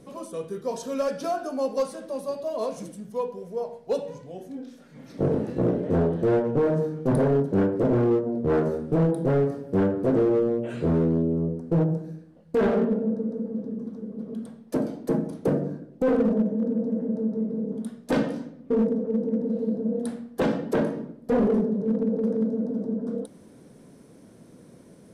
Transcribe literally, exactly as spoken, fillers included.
Oh, ça t'écorcherait la gueule de m'embrasser de temps en temps, hein, juste une fois pour voir. Oh, puis je m'en fous.